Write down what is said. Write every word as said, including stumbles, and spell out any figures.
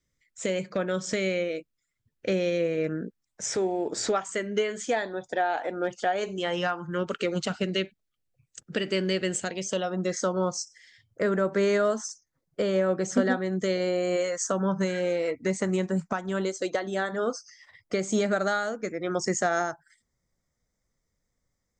se desconoce eh, su, su ascendencia en nuestra, en nuestra etnia, digamos, ¿no? Porque mucha gente pretende pensar que solamente somos europeos eh, o que solamente somos de, descendientes de españoles o italianos, que sí es verdad que tenemos esa,